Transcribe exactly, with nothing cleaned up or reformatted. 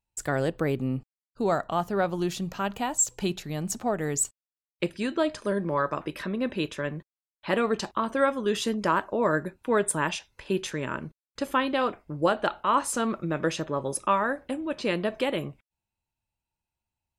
Scarlett Braden, who are Author Revolution Podcast Patreon supporters. If you'd like to learn more about becoming a patron, head over to authorrevolution.org forward slash Patreon to find out what the awesome membership levels are and what you end up getting.